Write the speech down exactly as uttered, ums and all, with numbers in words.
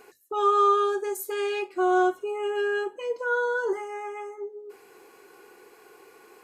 For the sake of you, my darling.